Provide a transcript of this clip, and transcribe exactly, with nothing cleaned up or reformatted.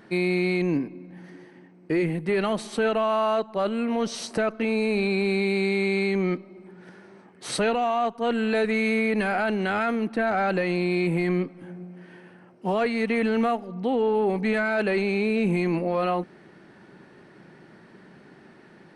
اهدنا الصراط المستقيم صراط الذين أنعمت عليهم غير المغضوب عليهم ولا